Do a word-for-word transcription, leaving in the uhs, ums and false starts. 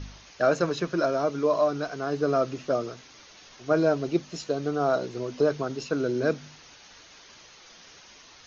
يعني مثلا بشوف الالعاب اللي هو اه لا انا عايز العب دي فعلا، امال ما جبتش لان انا زي ما قلت لك ما عنديش الا اللاب.